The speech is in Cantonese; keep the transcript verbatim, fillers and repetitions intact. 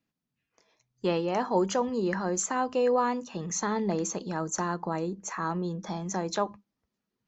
爺爺好鐘意去筲箕灣瓊山里食油炸鬼炒麵艇仔粥